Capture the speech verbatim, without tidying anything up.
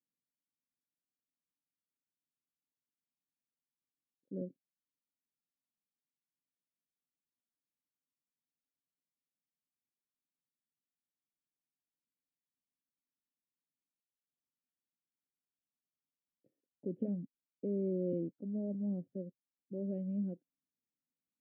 Claro. Escucha, eh, ¿cómo vamos a hacer? Vos venís a